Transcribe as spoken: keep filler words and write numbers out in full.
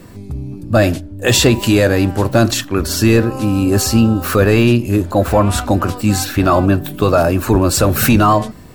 Bem, achei que era importante esclarecer e assim farei conforme se concretize finalmente toda a informação final